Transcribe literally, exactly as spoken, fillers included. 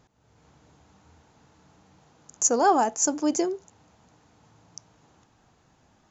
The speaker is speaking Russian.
целоваться будем